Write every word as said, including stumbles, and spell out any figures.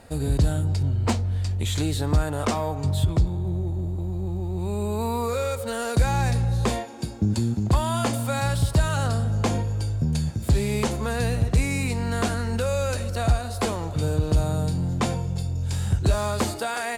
Gedanken, ich schließe meine Augen zu, öffne Geist und Verstand, flieg mit ihnen durch das dunkle Land, lass dein